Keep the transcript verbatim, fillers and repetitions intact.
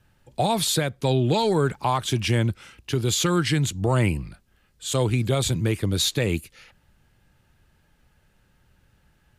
offset the lowered oxygen to the surgeon's brain so he doesn't make a mistake.